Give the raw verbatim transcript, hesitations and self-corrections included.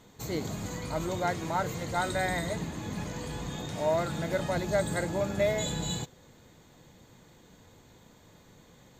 से हम लोग आज मार्च निकाल रहे हैं और नगर पालिका खरगोन ने